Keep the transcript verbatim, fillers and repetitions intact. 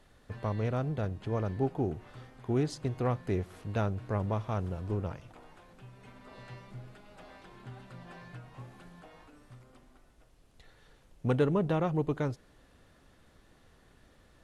pameran dan jualan buku, kuis interaktif dan perambahan Brunei. Menderma darah merupakan